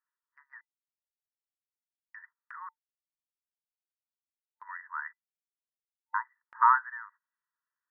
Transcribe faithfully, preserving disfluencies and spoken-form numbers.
Positive.